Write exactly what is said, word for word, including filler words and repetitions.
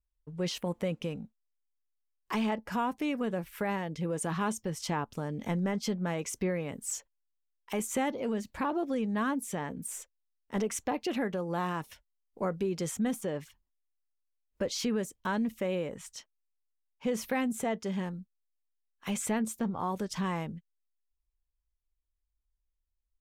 wishful thinking. I had coffee with a friend who was a hospice chaplain and mentioned my experience. I said it was probably nonsense and expected her to laugh or be dismissive, but she was unfazed. His friend said to him, "I sense them all the time."